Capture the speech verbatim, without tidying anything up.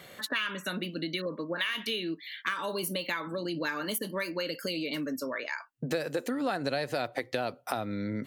time as some people to do it, but when I do, I always make out really well, and it's a great way to clear your inventory out. The the through line that I've uh, picked up um,